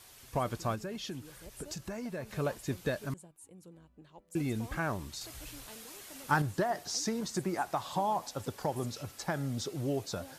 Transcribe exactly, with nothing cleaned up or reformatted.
privatisation, but today their collective debt is a billion pounds. And debt seems to be at the heart of the problems of Thames Water.